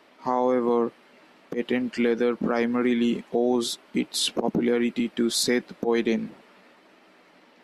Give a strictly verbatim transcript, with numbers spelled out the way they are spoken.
However, patent leather primarily owes its popularity to Seth Boyden.